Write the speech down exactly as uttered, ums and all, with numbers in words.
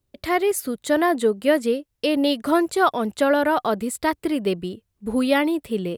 ଏଠାରେ ସୂଚନାଯୋଗ୍ୟ ଯେ ଏ ନିଘଞ୍ଚ ଅଞ୍ଚଳର ଅଧିଷ୍ଠାତ୍ରୀ ଦେବୀ ଭୂୟାଣୀ ଥିଲେ ।